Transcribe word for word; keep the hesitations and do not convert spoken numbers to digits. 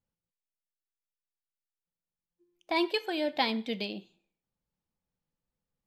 Thank you for your time today.